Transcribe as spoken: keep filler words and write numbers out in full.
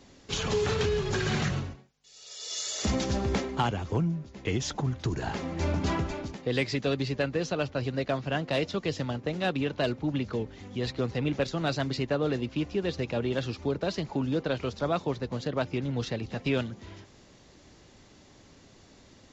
Aragón es cultura. El éxito de visitantes a la estación de Canfranc ha hecho que se mantenga abierta al público, y es que once mil personas han visitado el edificio desde que abriera sus puertas en julio tras los trabajos de conservación y musealización.